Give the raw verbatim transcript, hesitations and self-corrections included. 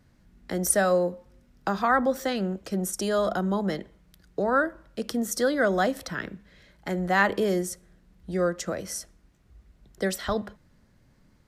And so a horrible thing can steal a moment, or it can steal your lifetime. And that is your choice. There's help